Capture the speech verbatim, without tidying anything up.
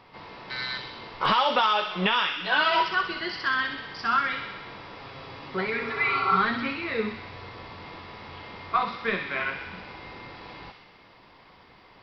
How about none? No. I can't help you this time. Sorry. Player three, on to you. I'll spin, Bennett.